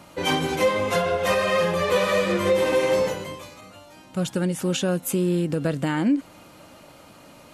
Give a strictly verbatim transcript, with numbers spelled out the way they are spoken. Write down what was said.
Poštovani slušaoci, dobar dan.